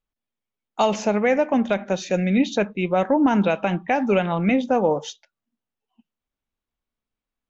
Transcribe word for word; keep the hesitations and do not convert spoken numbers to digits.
El servei de contractació administrativa romandrà tancat durant el mes d'agost.